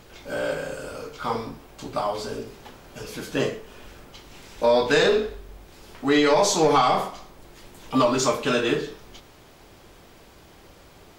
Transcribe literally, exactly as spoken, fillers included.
uh, come two thousand fifteen. Uh, then we also have on our list of candidates